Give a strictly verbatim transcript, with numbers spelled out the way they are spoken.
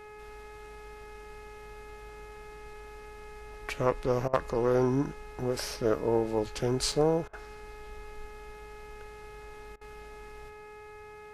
Drop the hackle in with the oval tinsel.